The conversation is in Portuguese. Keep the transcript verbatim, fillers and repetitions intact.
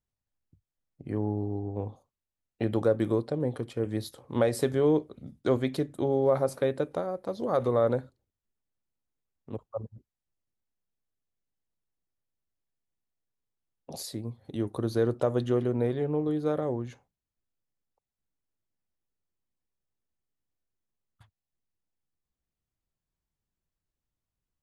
E o, e do Gabigol também, que eu tinha visto. Mas você viu, eu vi que o Arrascaeta tá, tá zoado lá, né? No Flamengo. Sim, e o Cruzeiro tava de olho nele e no Luiz Araújo.